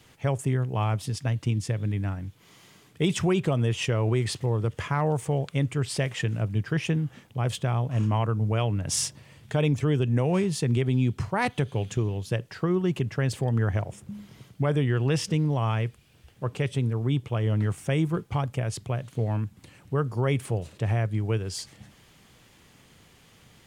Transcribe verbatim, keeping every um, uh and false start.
healthier lives since nineteen seventy-nine. Each week on this show, we explore the powerful intersection of nutrition, lifestyle, and modern wellness, cutting through the noise and giving you practical tools that truly can transform your health. Whether you're listening live or catching the replay on your favorite podcast platform, we're grateful to have you with us.